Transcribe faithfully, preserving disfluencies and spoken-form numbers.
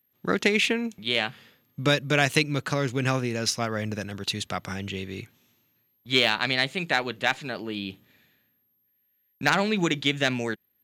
rotation. Yeah. But but I think McCullers, when healthy, does slide right into that number two spot behind J V. Yeah, I mean, I think that would definitely, not only would it give them more